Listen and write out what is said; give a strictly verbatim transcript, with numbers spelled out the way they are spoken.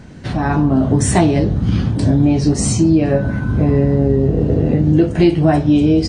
Femmes au Sahel, mais aussi euh, euh, le plaidoyer